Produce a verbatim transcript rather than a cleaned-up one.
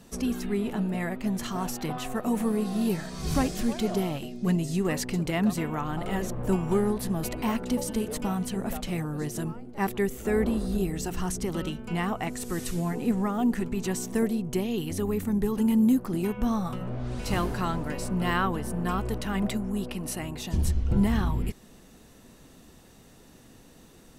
sixty-three Americans hostage for over a year, right through today, when the U S condemns Iran as the world's most active state sponsor of terrorism. After thirty years of hostility, now experts warn Iran could be just thirty days away from building a nuclear bomb. Tell Congress now is not the time to weaken sanctions. Now